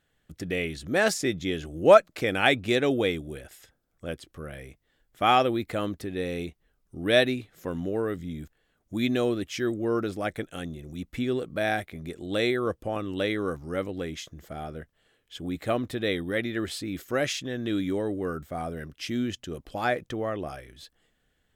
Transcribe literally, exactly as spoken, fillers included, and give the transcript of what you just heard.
Today's message is, what can I get away with? Let's pray. Father, we come today ready for more of you. We know that your word is like an onion. We peel it back and get layer upon layer of revelation, Father. So we come today ready to receive fresh and anew your word, Father, and choose to apply it to our lives.